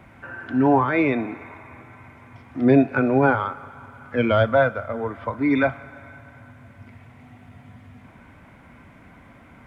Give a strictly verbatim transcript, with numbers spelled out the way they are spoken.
نوعين من أنواع العبادة أو الفضيلة.